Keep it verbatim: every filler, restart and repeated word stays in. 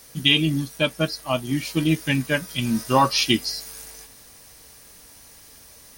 Daily newspapers are usually printed in broadsheets.